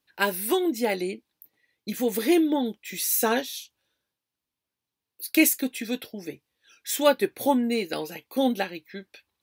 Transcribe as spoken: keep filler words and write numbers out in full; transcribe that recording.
avant d'y aller, il faut vraiment que tu saches qu'est-ce que tu veux trouver. Soit te promener dans un camp de la récup,